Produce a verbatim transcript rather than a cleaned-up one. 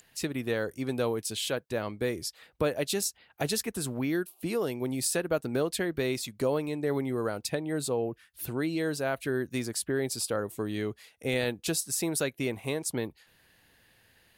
activity there, even though it's a shut down base. But I just I just get this weird feeling when you said about the military base, you going in there when you were around ten years old, three years after these experiences started for you, and just it seems like the enhancement